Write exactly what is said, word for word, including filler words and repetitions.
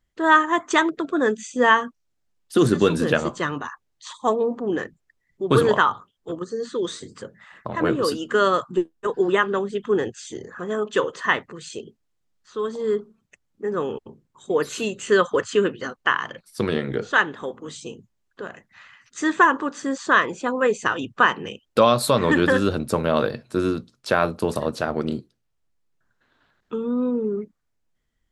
对啊，它姜都不能吃啊，素食不能它素不能吃姜哦？吃姜吧？葱不能，我为什么？不知道，我不是素食者。哦，他们有我也不是。一个有有五样东西不能吃，好像韭菜不行，说是那种火气吃的火气会比较大的，这么严格。蒜头不行。对，吃饭不吃蒜，香味少一半呢。都要算，我觉得这是很重要的耶，这是加多少加不腻。嗯，